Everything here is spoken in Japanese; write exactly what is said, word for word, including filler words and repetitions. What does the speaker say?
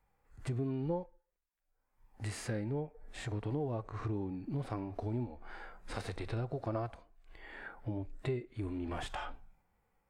自分の実際の仕事のワークフローの参考にもさせていただこうかなと思って読みました。